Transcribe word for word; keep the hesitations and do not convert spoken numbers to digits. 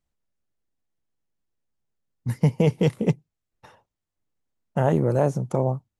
ايوه لازم طبعا.